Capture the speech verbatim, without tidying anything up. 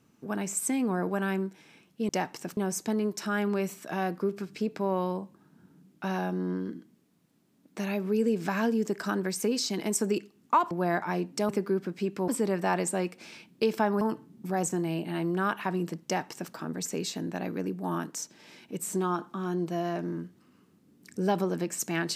when I sing or when I'm in depth of, you know, spending time with a group of people um, that I really value the conversation. And so the opposite where I don't, the group of people, opposite of that is like, if I won't resonate and I'm not having the depth of conversation that I really want, it's not on the um, level of expansion